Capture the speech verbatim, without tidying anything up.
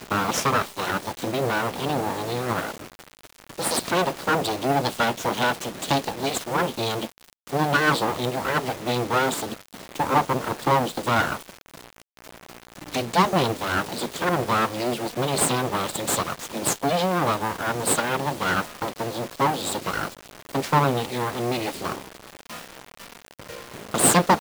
file setup now that can be run anywhere in the arm. This is kind of clumsy due to the fact you'll have to take at least one hand to the nozzle and your object being blasted to open or close the valve. A deadman valve is a common valve used with many sandblasting setups, and squeezing the lever on the side of the valve opens and closes the valve, controlling the air and media flow. A simple